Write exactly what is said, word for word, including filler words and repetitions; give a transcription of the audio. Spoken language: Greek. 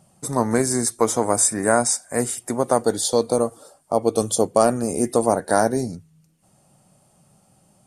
Νομίζεις πως ο Βασιλιάς έχει τίποτα περισσότερο από τον Τσοπάνη ή το Βαρκάρι;